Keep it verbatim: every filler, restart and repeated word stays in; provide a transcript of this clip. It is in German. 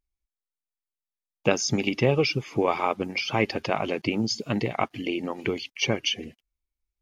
Das militärische Vorhaben scheiterte allerdings an der Ablehnung durch Churchill.